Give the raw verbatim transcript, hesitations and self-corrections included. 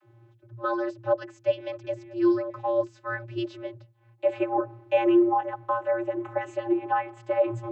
Mueller's public statement is fueling calls for impeachment. If he were anyone other than President of the United States,